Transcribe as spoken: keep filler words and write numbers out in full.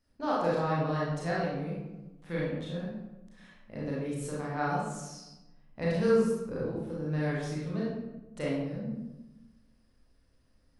Not that I mind telling you. Furniture, in the lease of a house, and his bill for the marriage settlement, dang him.